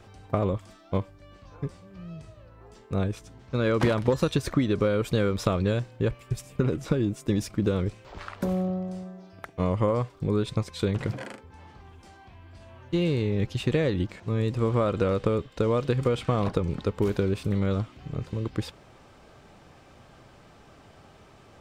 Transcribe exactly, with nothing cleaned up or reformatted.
Halo. O. Nice. No ja obijam bossa czy squidy, bo ja już nie wiem sam, nie? Ja tyle co jest z tymi squidami. Oho, muzyczna skrzynka. Jej, jakiś relik. No i dwa wardy, ale to te wardy chyba już mam, te, te płyty, jeśli nie mylę. No to mogę pójść